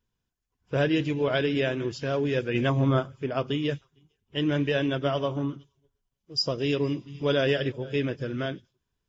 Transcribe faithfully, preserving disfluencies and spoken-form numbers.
فهل يجب علي أن أساوي بينهما في العطية، علما بأن بعضهم صغير ولا يعرف قيمة المال؟